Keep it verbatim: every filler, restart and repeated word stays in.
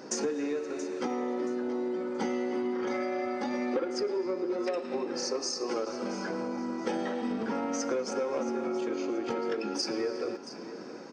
Лето протянула мне на бой сосна с красноватым чешуйчатым цветом.